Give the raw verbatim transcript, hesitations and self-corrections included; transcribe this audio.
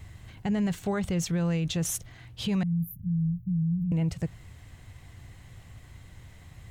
And then the fourth is really just humans um, you know, moving into the